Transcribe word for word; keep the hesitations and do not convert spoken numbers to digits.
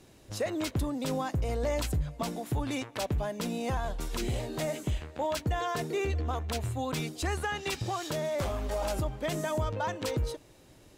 Cheni tu ni waeleze Magufuli kapania Yele Odadi Magufuli cheza nipone Sopenda wabanwecha